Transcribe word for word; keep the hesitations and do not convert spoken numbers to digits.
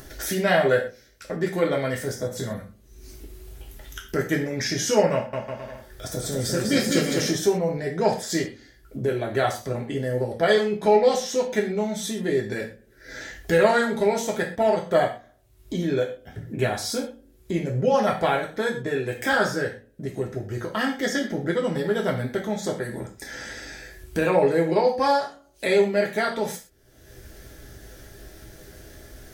finale di quella manifestazione, perché non ci sono stazioni di servizio, non ci sono negozi della Gazprom in Europa. È un colosso che non si vede, però è un colosso che porta il gas in buona parte delle case di quel pubblico, anche se il pubblico non è immediatamente consapevole. Però l'Europa è un mercato